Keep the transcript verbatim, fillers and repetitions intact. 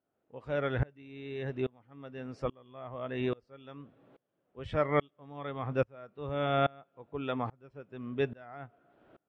وخير الهدي هدي محمد صلى الله عليه وسلم وشر الأمور محدثاتها وكل محدثة بدعة